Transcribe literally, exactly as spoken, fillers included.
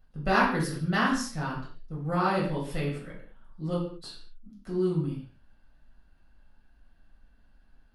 The backers of Mascot, the rival favorite, looked gloomy.